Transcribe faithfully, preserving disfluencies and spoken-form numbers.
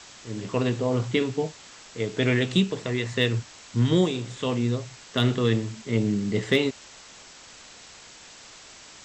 el mejor de todos los tiempos, eh, pero el equipo sabía ser muy sólido, tanto en, en defensa